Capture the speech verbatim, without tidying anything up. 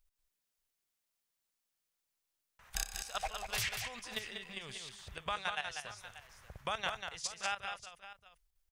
Dus afgelopen week continu in het nieuws. De Banga-lijsten. Banga is straatarts.